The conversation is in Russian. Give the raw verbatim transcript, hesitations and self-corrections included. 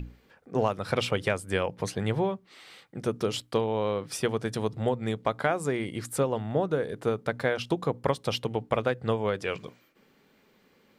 Ладно, хорошо, я сделал после него. Это то, что все вот эти вот модные показы и в целом мода — это такая штука просто, чтобы продать новую одежду.